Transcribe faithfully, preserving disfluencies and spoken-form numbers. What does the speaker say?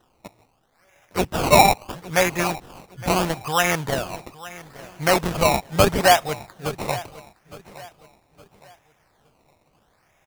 Except maybe being a grando. Maybe that, maybe that would, would